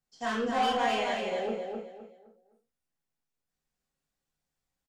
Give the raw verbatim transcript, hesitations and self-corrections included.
ฉันทำอะไรอ่ะ